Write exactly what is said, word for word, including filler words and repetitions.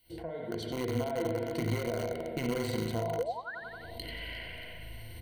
progress we have made together in recent times.